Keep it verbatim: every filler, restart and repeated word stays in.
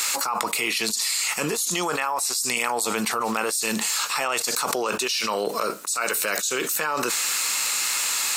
complications. And this new analysis in the Annals of Internal Medicine highlights a couple additional uh, side effects. So it found that